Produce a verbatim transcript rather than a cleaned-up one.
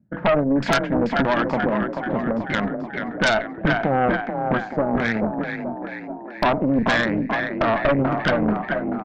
started researching this war a couple of months ago that people were selling on eBay uh, anything